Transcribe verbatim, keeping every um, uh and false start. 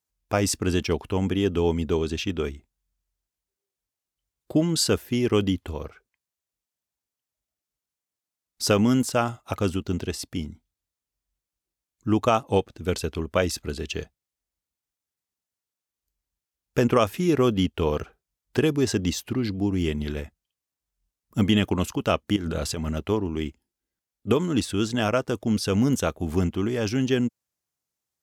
paisprezece octombrie două mii douăzeci și doi. Cum să fii roditor? Sămânța a căzut între spini. Luca opt, versetul paisprezece. Pentru a fi roditor, trebuie să distrugi buruienile. În binecunoscuta pildă a semănătorului, Domnul Iisus ne arată cum sămânța cuvântului ajunge în